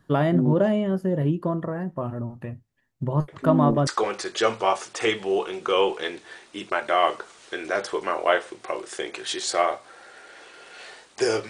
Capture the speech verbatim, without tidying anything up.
पलायन हो रहा है यहाँ से, रह ही कौन रहा है पहाड़ों पे, बहुत कम It's आबादी। going to jump off the table and go and eat my dog. And that's what my wife would probably think if she saw the